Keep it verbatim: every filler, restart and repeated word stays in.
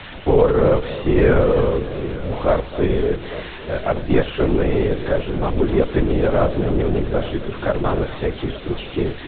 Все кухарцы обвешанные, скажем, амулетами разными, у них зашиты в карманах всякие штучки.